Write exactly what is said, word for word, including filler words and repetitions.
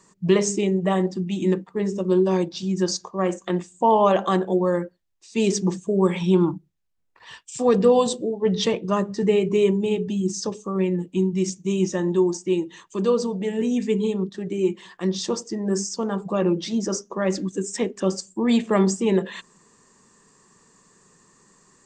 blessing than to be in the presence of the Lord Jesus Christ and fall on our face before him. For those who reject God today, they may be suffering in these days and those things. For those who believe in him today and trust in the Son of God, or Jesus Christ, who has set us free from sin,